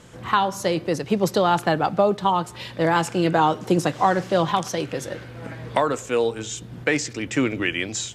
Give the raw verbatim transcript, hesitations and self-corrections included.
How safe is it? People still ask that about Botox. They're asking about things like Artefill. How safe is it? Artefill is basically two ingredients,